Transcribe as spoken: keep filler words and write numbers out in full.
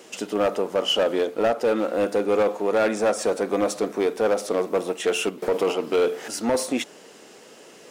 szczytu NATO w Warszawie latem tego roku. Realizacja tego następuje teraz, co nas bardzo cieszy, po to, żeby wzmocnić